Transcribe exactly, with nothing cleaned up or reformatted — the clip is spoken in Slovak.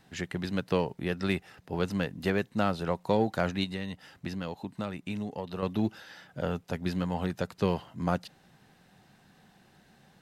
že keby sme to jedli povedzme devätnásť rokov, každý deň by sme ochutnali inú odrodu, tak by sme mohli takto mať